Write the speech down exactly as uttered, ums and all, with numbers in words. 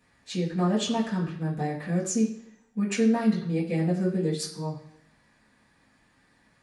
She acknowledged my compliment by a curtsy, which reminded me again of the village school.